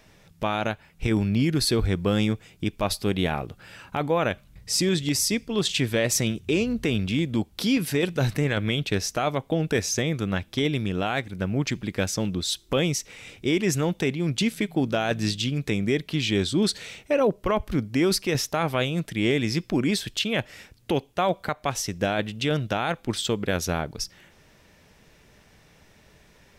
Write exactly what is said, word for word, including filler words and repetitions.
para reunir o seu rebanho e pastoreá-lo. Agora, se os discípulos tivessem entendido o que verdadeiramente estava acontecendo naquele milagre da multiplicação dos pães, eles não teriam dificuldades de entender que Jesus era o próprio Deus que estava entre eles e por isso tinha total capacidade de andar por sobre as águas.